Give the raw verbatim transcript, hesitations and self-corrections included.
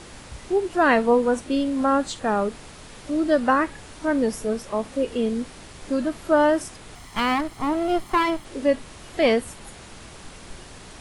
Hoopdriver was being marched out through the back premises of the inn to the first and only fight with fists